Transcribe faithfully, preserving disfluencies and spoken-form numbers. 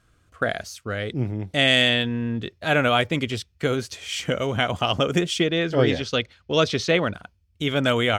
press, right? Mm-hmm. And I don't know, I think it just goes to show how hollow this shit is, where oh, he's yeah. just like, well, let's just say we're not, even though we are.